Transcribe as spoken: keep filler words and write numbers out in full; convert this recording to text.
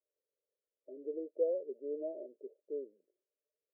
Angelica, Regina, and Christine.